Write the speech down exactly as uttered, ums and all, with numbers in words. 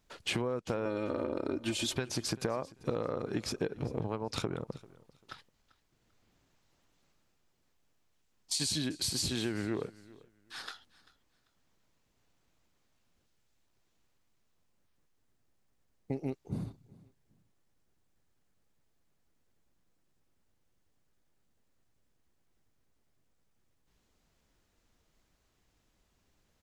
Tu vois, t'as du suspense, et cetera. Euh, ex- euh, vraiment très bien. Si, si, j'ai- si, si, j'ai vu, ouais. Mm, mm.